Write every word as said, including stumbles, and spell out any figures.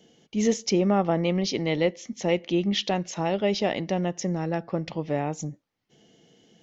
Dieses Thema war nämlich in der letzten Zeit Gegenstand zahlreicher internationaler Kontroversen.